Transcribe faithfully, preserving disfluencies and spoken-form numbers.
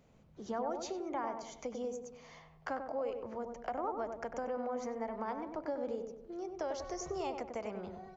Я очень рад, что есть какой вот робот, который можно нормально поговорить, не то что с некоторыми.